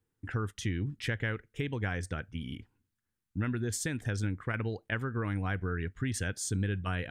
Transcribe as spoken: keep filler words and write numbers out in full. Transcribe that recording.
Curve two, check out cable guys dot d e. Remember, this synth has an incredible, ever-growing library of presets submitted by